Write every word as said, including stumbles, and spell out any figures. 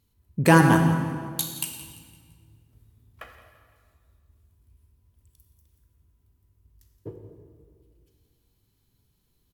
Ghana,